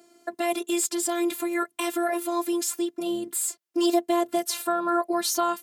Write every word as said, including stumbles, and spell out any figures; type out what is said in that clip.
Our bed is designed for your ever-evolving sleep needs. Need a bed that's firmer or soft?